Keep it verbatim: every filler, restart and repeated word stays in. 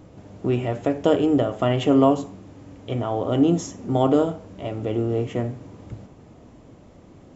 we have factored in the financial loss in our earnings model and valuation